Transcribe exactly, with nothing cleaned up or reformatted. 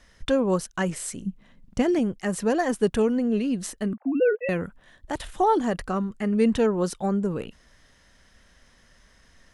The was icy, telling as well as the turning leaves and cooler air that fall had come and winter was on the way.